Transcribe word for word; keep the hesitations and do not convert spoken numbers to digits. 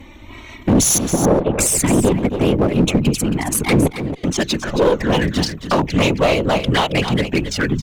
I'm so excited that they were introducing us in such a cool kind of just okay way, like not making a big sort of